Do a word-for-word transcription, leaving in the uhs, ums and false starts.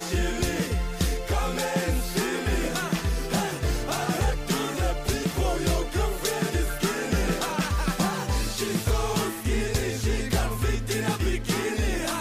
Chile, come and see me. I, I had to rap before your girlfriend is skinny. She's so skinny, she got feet in a bikini.